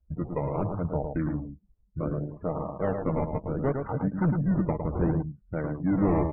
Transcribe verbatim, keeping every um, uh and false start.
ศึกษาการต่อติวในสหราชอาณาจักรและขายที่ขึ้นยี่สิบเปอร์เซ็นต์ในยุโรป